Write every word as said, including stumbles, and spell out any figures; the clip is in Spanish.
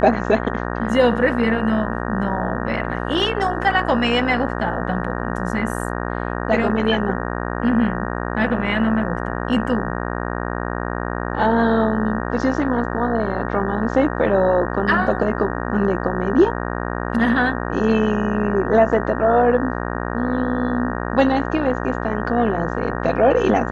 pasa. Yo prefiero no, no verla. Y nunca la comedia me ha gustado tampoco. Entonces, La creo que comedia no. ujú, la comedia no me gusta. ¿Y tú? Am, pues yo soy más como de romance, pero con un Ah, toque de, co- de comedia. ajá. Y las de terror, mm, bueno, es que ves que están como las de terror y las